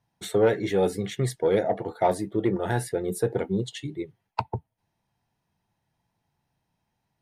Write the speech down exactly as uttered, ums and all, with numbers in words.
Busové i železniční spoje a prochází tudy mnohé silnice první třídy.